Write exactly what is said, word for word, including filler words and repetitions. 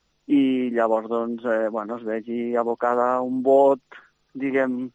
i llavors doncs, eh, bueno, es vegi abocada a un vot, diguem,